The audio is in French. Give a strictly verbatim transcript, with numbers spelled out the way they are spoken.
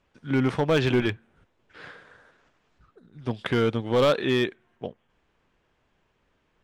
le, le fromage et le lait. Donc, euh, donc voilà, et